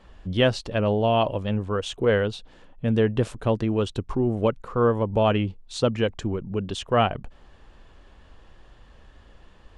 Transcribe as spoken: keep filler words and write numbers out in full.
guessed at a law of inverse squares, and their difficulty was to prove what curve a body subject to it would describe.